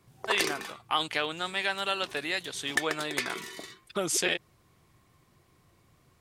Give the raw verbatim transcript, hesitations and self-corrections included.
Adivinando. Aunque aún no me gano la lotería, yo soy bueno adivinando. Entonces,